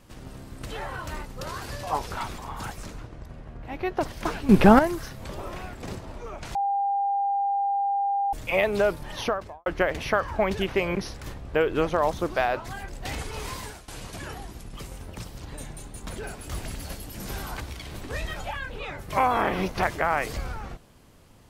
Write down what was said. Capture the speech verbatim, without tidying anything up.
Oh, come on. Can I get the fucking guns? And the sharp, sharp pointy things. Those, those are also bad. Oh, I hate that guy.